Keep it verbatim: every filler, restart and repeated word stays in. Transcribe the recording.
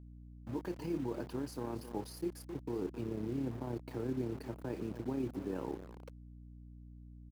Book a table at a restaurant for six people in a nearby Caribbean cafe in Waiteville.